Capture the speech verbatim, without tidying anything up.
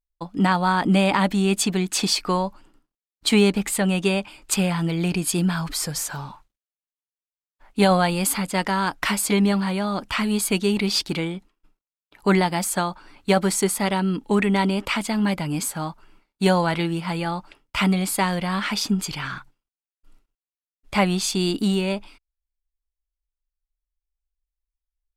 나와 내 아비의 집을 치시고 주의 백성에게 재앙을 내리지 마옵소서. 여호와의 사자가 갓을 명하여 다윗에게 이르시기를 올라가서 여부스 사람 오르난의 타작마당에서 여호와를 위하여 단을 쌓으라 하신지라. 다윗이 이에